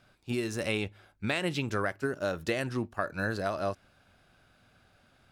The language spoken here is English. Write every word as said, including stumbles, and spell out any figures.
He is a managing director of Dandrew Partners, L L C.